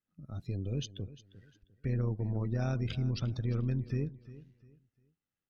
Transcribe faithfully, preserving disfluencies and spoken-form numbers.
haciendo esto. Pero como ya dijimos anteriormente,